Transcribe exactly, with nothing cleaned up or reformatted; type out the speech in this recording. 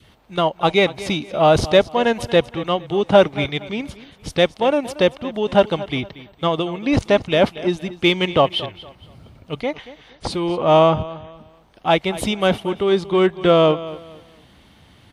Now again, see, uh, step one and step two, now both are green. It means step one and step two both are complete. Now the only step left is the payment option. Okay, so uh, I can see my photo is good. Uh,